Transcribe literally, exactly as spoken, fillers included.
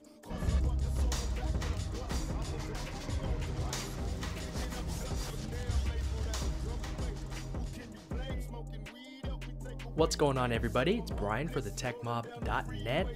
What's going on, everybody? It's Brian for the tech mob dot net.